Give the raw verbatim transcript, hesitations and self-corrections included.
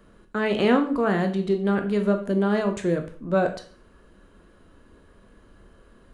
I am glad you did not give up the Nile trip, but